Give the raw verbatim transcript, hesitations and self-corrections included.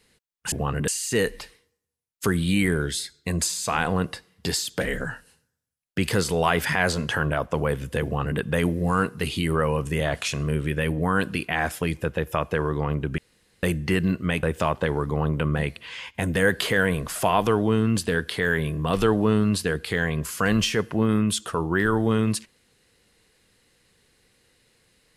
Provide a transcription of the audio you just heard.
I wanted to sit for years in silent despair because life hasn't turned out the way that they wanted it. They weren't the hero of the action movie. They weren't the athlete that they thought they were going to be. They didn't make they thought they were going to make. And they're carrying father wounds. They're carrying mother wounds. They're carrying friendship wounds, career wounds.